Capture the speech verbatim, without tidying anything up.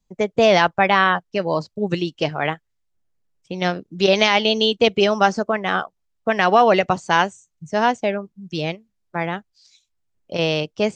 te, te da para que vos publiques, ¿verdad? Si no viene alguien y te pide un vaso con, a- con agua, vos le pasás. Eso es hacer un bien, ¿verdad? Eh, ¿qué